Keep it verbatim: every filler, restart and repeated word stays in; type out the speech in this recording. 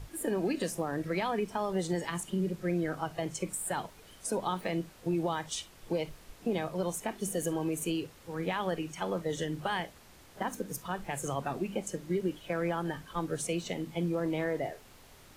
Listen, we just learned reality television is asking you to bring your authentic self. So often we watch with, you know, a little skepticism when we see reality television, but that's what this podcast is all about. We get to really carry on that conversation and your narrative.